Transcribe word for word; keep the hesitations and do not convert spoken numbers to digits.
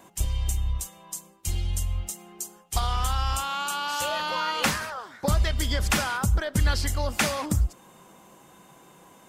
Πότε πήγε εφτά, πρέπει να σηκωθώ.